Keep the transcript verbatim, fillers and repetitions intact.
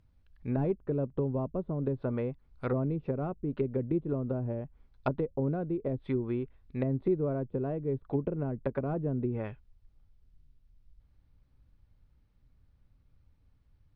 Night club ਤੋਂ ਵਾਪਸ ਆਉਂਦੇ ਸਮੇਂ ਰੌਨੀ ਸ਼ਰਾਬ ਪੀ ਕੇ ਗੱਡੀ ਚਲਾਉਂਦਾ ਹੈ ਅਤੇ ਉਹਨਾਂ ਦੀ ਐਸ ਯੂ ਵੀ ਨੈਂਸੀ ਦੁਆਰਾ ਚਲਾਏ ਗਏ ਸਕੂਟਰ ਨਾਲ ਟਕਰਾ ਜਾਂਦੀ ਹੈ।